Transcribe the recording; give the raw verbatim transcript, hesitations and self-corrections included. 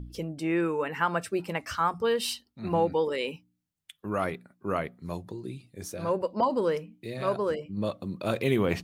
can do and how much we can accomplish mm. mobily. Right, right. Mobily? Is that? Mob- mobily. Yeah. Mobily. Mo- uh, anyways,